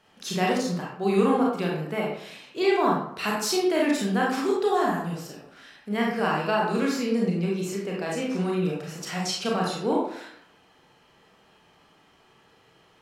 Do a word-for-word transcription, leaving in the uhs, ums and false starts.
기다려준다. 뭐 이런 것들이었는데 일 번 받침대를 준다. 그것 또한 아니었어요. 그냥 그 아이가 누를 수 있는 능력이 있을 때까지 부모님이 옆에서 잘 지켜봐주고